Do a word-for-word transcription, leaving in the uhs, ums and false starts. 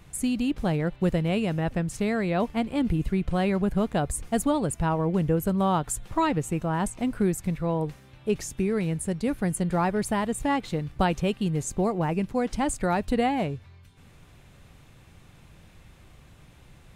C D player with an A M F M stereo and M P three player with hookups, as well as power windows and locks, privacy glass, and cruise control. Experience a difference in driver satisfaction by taking this sport wagon for a test drive today.